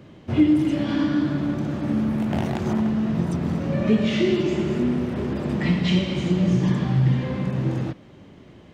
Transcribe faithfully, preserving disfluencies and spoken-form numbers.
Le soir, ведь жизнь кончается внезапно.